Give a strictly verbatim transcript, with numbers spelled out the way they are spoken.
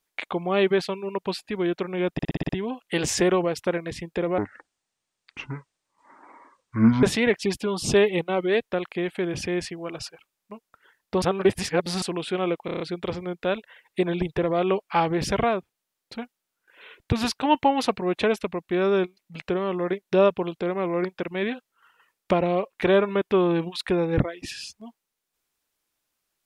que como A y B son uno positivo y otro negativo, el cero va a estar en ese intervalo. Sí. Es decir, existe un C en A B tal que F de C es igual a cero, ¿no? Entonces, se soluciona la ecuación trascendental en el intervalo A B cerrado, ¿sí? Entonces, ¿cómo podemos aprovechar esta propiedad del, del teorema de valor, dada por el teorema de valor intermedio para crear un método de búsqueda de raíces, ¿no?